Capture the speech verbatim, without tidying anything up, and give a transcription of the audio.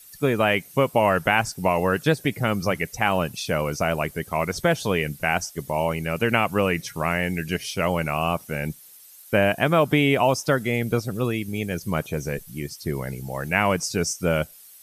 basically like football or basketball, where it just becomes like a talent show, as I like to call it, especially in basketball. You know, they're not really trying, they're just showing off. And the M L B All-Star Game doesn't really mean as much as it used to anymore. Now it's just the